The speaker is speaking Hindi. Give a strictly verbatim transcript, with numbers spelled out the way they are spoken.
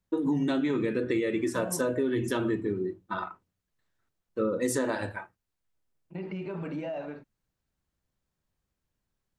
तो घूमना भी हो गया था तैयारी के साथ साथ और एग्जाम देते हुए। हाँ, तो ऐसा रहा था। नहीं ठीक है, बढ़िया है फिर।